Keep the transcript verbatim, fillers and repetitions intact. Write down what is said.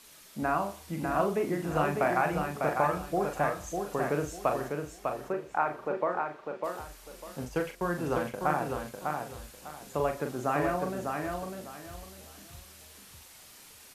Now, you can now elevate your design by adding clip art or text for a bit of spice. Click Add Clip Art, add clip art, and search for a design to add. Select the design element,